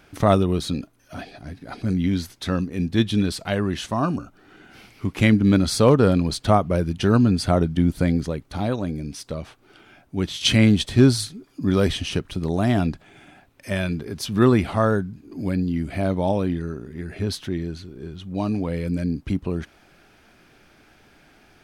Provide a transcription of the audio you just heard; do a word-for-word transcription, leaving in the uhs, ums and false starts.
Father was an, I, I, I'm going to use the term indigenous Irish farmer who came to Minnesota and was taught by the Germans how to do things like tiling and stuff, which changed his relationship to the land. And it's really hard when you have all of your, your history is, is one way, and then people are